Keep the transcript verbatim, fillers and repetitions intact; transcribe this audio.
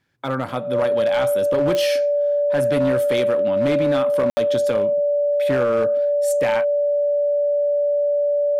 I don't know how the right way to ask this, but which has been your favorite one? Maybe not from like just a pure stat